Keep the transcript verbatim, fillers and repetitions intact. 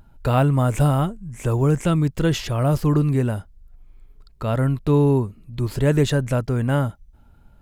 काल माझा जवळचा मित्र शाळा सोडून गेला, कारण तो दुसऱ्या देशात जातोय ना.